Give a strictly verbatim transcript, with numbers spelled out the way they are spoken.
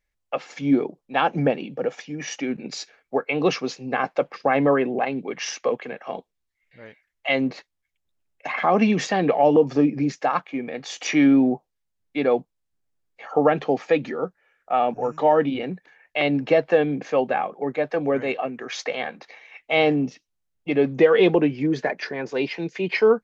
a few, not many, but a few students where English was not the primary language spoken at home. Right. And how do you send all of the, these documents to, you know, parental figure um, or guardian and get them filled out or get them where right. they understand? And, you know, they're able to use that translation feature